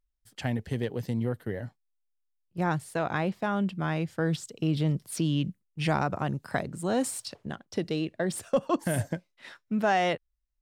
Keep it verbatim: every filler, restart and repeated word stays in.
trying to pivot within your career? Yeah. So I found my first agency job on Craigslist, not to date ourselves, but